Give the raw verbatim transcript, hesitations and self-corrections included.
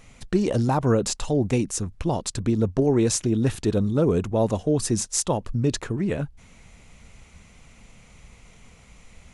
B. Elaborate toll gates of plot to be laboriously lifted and lowered while the horses stop mid-career.